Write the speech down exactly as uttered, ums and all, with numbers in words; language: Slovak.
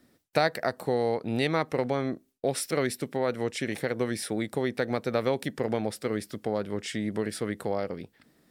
tak ako nemá problém ostro vystupovať voči Richardovi Sulíkovi, tak má teda veľký problém ostro vystupovať voči Borisovi Kollárovi.